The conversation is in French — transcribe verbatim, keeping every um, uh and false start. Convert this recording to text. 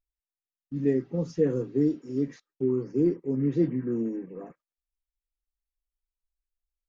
Il est conservé et exposé au musée du Louvre.